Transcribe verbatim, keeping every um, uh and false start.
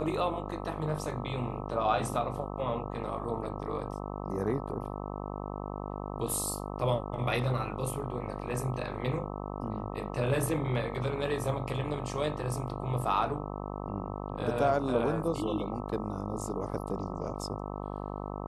طريقة ممكن تحمي نفسك بيهم، انت لو عايز تعرفهم ممكن اقولهم لك دلوقتي. يا ريت قولي. بص، طبعا بعيدا عن الباسورد وانك لازم تأمنه، مم. انت لازم جدار الناري زي ما اتكلمنا من شوية انت لازم تكون مفعله. مم. بتاع آه آه الويندوز ولا في ممكن انزل واحد تاني بيبقى احسن؟